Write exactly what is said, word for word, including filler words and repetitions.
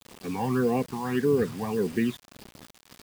I'm owner-operator of Weller Beef